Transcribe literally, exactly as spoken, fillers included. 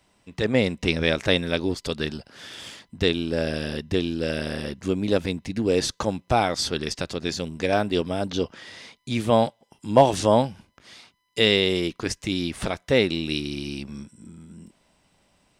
in realtà è nell'agosto del, del, del duemilaventidue, è scomparso ed è stato reso un grande omaggio Yvan Morvan, e questi fratelli